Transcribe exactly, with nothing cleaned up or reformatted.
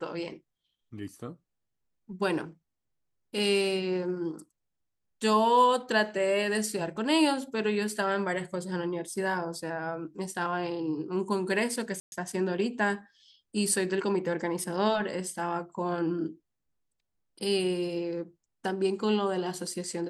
Todo bien. ¿Listo? Bueno, eh, yo traté de estudiar con ellos, pero yo estaba en varias cosas en la universidad, o sea, estaba en un congreso que se está haciendo ahorita y soy del comité organizador, estaba con eh, también con lo de la Asociación